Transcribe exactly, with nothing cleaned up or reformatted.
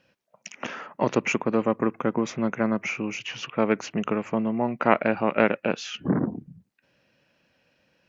Oto przykładowa próbka głosu nagrana przy użyciu słuchawek z mikrofonu Monka Echo R S.